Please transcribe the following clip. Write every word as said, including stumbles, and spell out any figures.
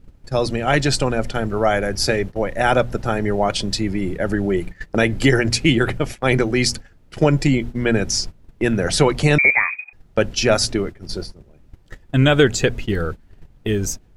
tells me I just don't have time to write, I'd say, boy, add up the time you're watching T V every week, and I guarantee you're going to find at least twenty minutes in there. So it can, but just do it consistently. Another tip here is